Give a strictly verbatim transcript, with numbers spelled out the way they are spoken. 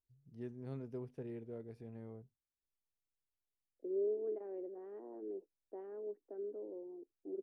¿Y es dónde te gustaría ir de vacaciones, weón? Uh, la verdad me está gustando mucho